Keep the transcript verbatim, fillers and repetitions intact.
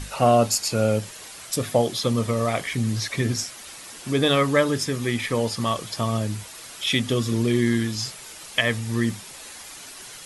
hard to to fault some of her actions, because within a relatively short amount of time, she does lose every